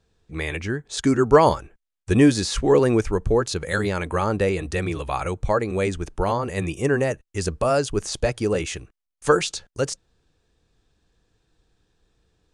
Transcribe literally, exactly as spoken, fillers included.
manager, Scooter Braun. The news is swirling with reports of Ariana Grande and Demi Lovato parting ways with Braun, and the internet is abuzz with speculation. First, let's